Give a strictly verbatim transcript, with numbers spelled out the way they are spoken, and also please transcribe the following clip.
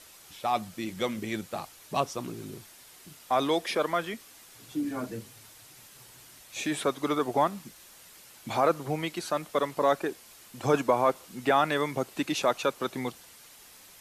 शांति, गंभीरता, बात समझ लो। आलोक शर्मा जी। श्री सद्गुरुदेव भगवान, भारत भूमि की संत परंपरा के ध्वज वाहक, ज्ञान एवं भक्ति की साक्षात प्रतिमूर्ति